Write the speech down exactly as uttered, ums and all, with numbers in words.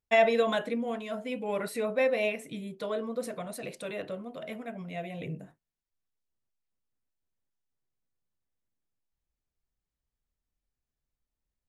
Ha habido matrimonios, divorcios, bebés y todo el mundo se conoce la historia de todo el mundo. Es una comunidad bien linda.